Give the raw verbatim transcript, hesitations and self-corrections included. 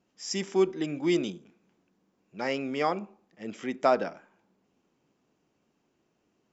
Seafood Linguine Naengmyeon and Fritada